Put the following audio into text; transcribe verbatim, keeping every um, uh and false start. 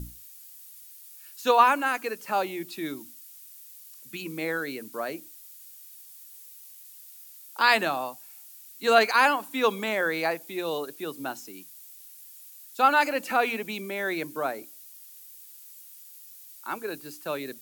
So I'm not going to tell you to be merry and bright. I know. You're like, I don't feel merry. I feel, it feels messy. So I'm not going to tell you to be merry and bright. I'm going to just tell you to